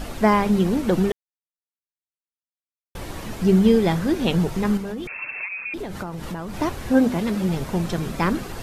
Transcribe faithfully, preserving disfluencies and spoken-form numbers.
và những động lực dường như là hứa hẹn một năm mới là còn bão táp hơn cả năm hai nghìn không trăm mười tám.